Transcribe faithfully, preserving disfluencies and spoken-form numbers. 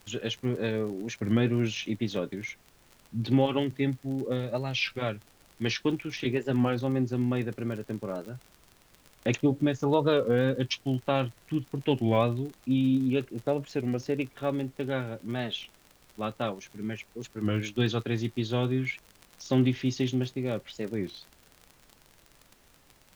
as- eh, os primeiros episódios demoram um tempo a, a lá chegar. Mas quando tu chegas a mais ou menos a meio da primeira temporada, aquilo começa logo a, a, a despoltar tudo por todo lado e, e acaba por ser uma série que realmente te agarra. Mas lá está, os primeiros, os primeiros dois ou três episódios são difíceis de mastigar, perceba isso.